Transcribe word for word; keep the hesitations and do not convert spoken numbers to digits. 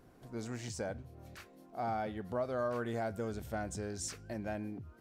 This is what she said. Uh, your brother already had those offenses, and then